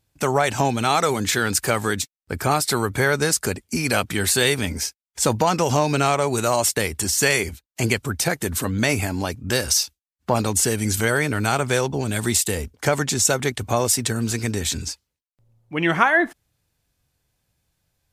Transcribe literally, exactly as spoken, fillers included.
the right home and auto insurance coverage, the cost to repair this could eat up your savings. So bundle home and auto with Allstate to save and get protected from mayhem like this. Bundled savings variant are not available in every state. Coverage is subject to policy terms and conditions. When you're hiring